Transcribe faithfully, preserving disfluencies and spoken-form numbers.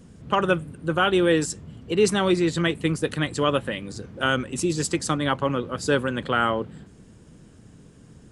part of the the value is it is now easier to make things that connect to other things. Um, it's easier to stick something up on a, a server in the cloud.